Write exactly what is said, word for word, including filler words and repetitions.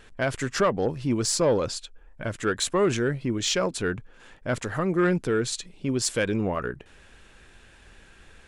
After trouble he was solaced. After exposure he was sheltered. After hunger and thirst he was fed and watered.